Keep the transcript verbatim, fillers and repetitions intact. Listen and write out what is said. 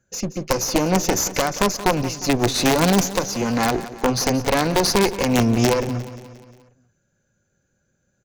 Precipitaciones escasas con distribución estacional, concentrándose en invierno.